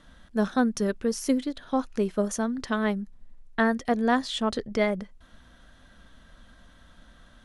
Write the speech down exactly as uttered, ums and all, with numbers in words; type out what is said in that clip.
The hunter pursued it hotly for some time, and at last shot it dead.